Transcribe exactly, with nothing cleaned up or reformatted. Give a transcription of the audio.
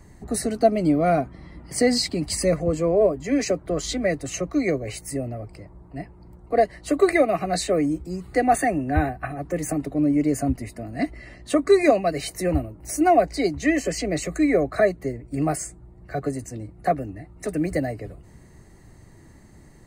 するためには、政治資金規正法上、住所と氏名と職業が必要なわけ。ね。これ、職業の話を言ってませんが、服部さんとこのゆりえさんという人はね、職業まで必要なの。すなわち、住所、氏名、職業を書いています。確実に。多分ね。ちょっと見てないけど。